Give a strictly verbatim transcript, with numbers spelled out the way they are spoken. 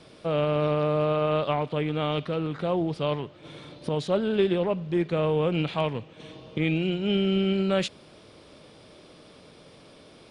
أعطيناك الكوثر فصل لربك وانحر إن